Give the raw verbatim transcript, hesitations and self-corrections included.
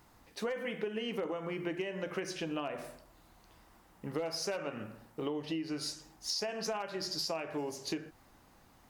To every believer when we begin the Christian life. In verse seven, the Lord Jesus sends out his disciples to